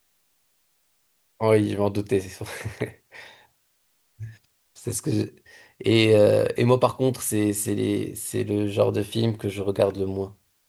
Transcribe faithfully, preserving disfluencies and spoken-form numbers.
Oui, je m'en doutais. C'est ce que je... Et, euh, et moi, par contre, c'est c'est les, c'est le genre de film que je regarde le moins.